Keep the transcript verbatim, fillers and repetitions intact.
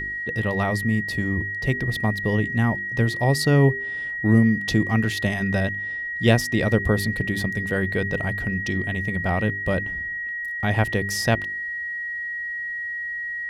It allows me to take the responsibility. Now, there's also room to understand that, yes, the other person could do something very good that I couldn't do anything about it, but I have to accept